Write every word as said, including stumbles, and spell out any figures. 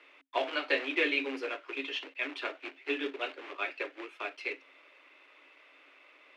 Auch nach der Niederlegung seiner politischen Ämter blieb Hildebrand im Bereich der Wohlfahrt tätig.